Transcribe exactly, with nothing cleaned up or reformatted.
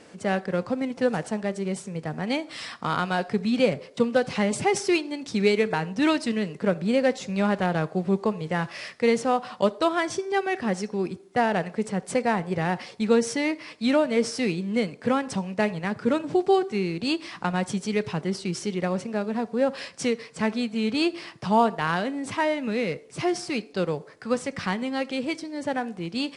자, 그런 커뮤니티도 마찬가지겠습니다만은 어, 아마 그 미래 좀 더 잘 살 수 있는 기회를 만들어주는 그런 미래가 중요하다라고 볼 겁니다. 그래서 어떠한 신념을 가지고 있다라는 그 자체가 아니라 이것을 이뤄낼 수 있는 그런 정당이나 그런 후보들이 아마 지지를 받을 수 있으리라고 생각을 하고요. 즉 자기들이 더 나은 삶을 살 수 있도록 그것을 가능하게 해주는 사람들이